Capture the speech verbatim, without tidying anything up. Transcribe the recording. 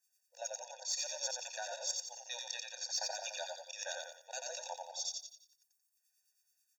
La col·lecció de les aplicades conté objectes de ceràmica, vidre, plata i còpols.